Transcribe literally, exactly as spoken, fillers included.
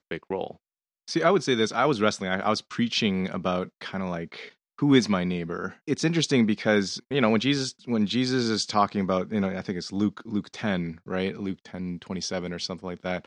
big role. See, I would say this. I was wrestling. I, I was preaching about kind of like, who is my neighbor? It's interesting because, you know, when Jesus when Jesus is talking about, you know, I think it's Luke Luke ten, right? Luke ten twenty-seven or something like that.